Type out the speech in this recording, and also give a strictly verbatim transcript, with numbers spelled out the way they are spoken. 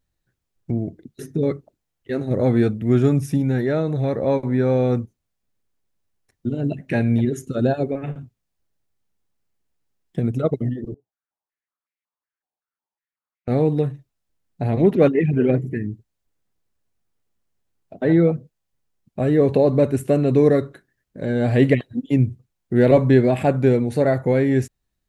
و- يسطا، يا نهار ابيض، وجون سينا يا نهار ابيض. لا لا، كان يا اسطى لعبه، كانت لعبه رهيبه. اه والله. هموت ولا ايه دلوقتي تاني؟ ايوه. ايوه، وتقعد بقى تستنى دورك. آه هيجي على مين؟ ويا رب يبقى حد مصارع كويس.